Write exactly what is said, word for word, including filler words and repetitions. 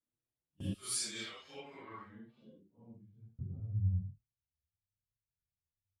Ils possédaient leur propre revue qui